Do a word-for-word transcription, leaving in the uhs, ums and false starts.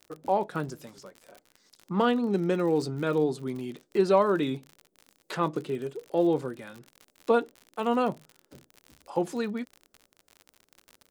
all kinds of things like that. Mining the minerals and metals we need is already complicated all over again, but I don't know. Hopefully we